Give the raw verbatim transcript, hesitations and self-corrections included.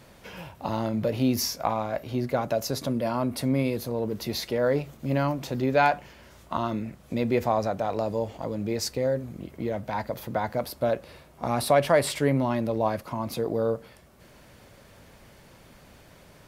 Um, but he's uh, he's got that system down. To me, it's a little bit too scary, you know, to do that. Um, maybe if I was at that level, I wouldn't be as scared. You have backups for backups, but uh, so I try to streamline the live concert where